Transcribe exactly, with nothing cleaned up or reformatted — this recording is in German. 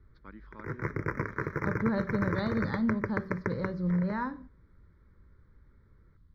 Das war die Frage. Ob du halt generell den Eindruck hast, dass wir eher so mehr